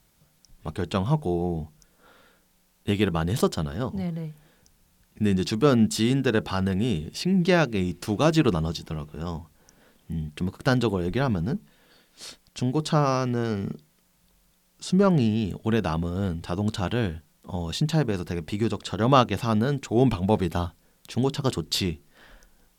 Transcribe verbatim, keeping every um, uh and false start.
막 결정하고 얘기를 많이 했었잖아요. 네네. 근데 이제 주변 지인들의 반응이 신기하게 이 두 가지로 나눠지더라고요. 음, 좀 극단적으로 얘기를 하면은 중고차는 수명이 오래 남은 자동차를 어, 신차에 비해서 되게 비교적 저렴하게 사는 좋은 방법이다. 중고차가 좋지.